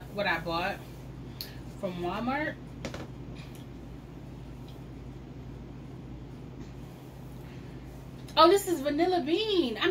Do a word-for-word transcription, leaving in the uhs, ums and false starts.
what I bought from Walmart. Oh, this is vanilla bean. I'm